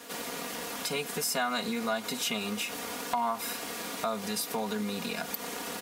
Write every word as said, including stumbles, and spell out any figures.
take the sound that you'd like to change off of this folder media.